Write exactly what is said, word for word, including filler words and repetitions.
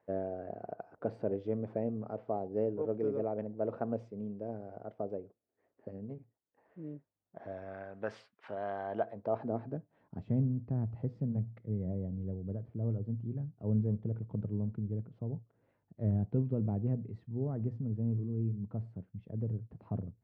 اكسر الجيم، فاهم، ارفع زي الراجل بالظبط اللي ده. بيلعب هناك بقاله خمس سنين ده، ارفع زيه، فاهمني. مم. آه بس فلا انت واحده واحده، عشان انت هتحس انك يعني لو بدات في الاول اوزان تقيله، او زي ما قلت لك لا قدر الله ممكن يجيلك اصابه، آه، هتفضل بعديها باسبوع جسمك زي ما بيقولوا ايه مكسر، مش قادر تتحرك.